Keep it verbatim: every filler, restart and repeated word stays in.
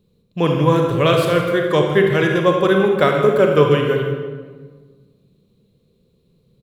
ମୋ ନୂଆ ଧଳା ସାର୍ଟରେ କଫି ଢାଳିଦେବା ପରେ ମୁଁ କାନ୍ଦ କାନ୍ଦ ହୋଇଗଲି।